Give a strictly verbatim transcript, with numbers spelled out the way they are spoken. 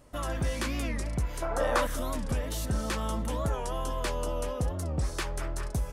نای بگیر نمیخوام بشنوم برو